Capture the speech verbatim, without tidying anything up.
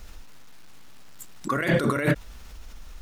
Correcto, correcto.